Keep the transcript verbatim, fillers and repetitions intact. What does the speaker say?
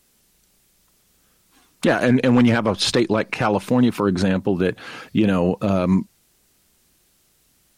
Yeah, and, and when you have a state like California, for example, that, you know, um,